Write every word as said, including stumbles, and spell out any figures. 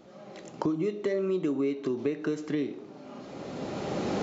Could you tell me the way to Baker Street?